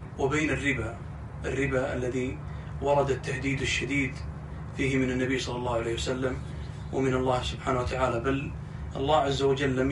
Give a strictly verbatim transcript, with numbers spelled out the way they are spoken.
وبين الربا الربا الذي ورد التهديد الشديد فيه من النبي صلى الله عليه وسلم ومن الله سبحانه وتعالى، بل الله عز وجل لم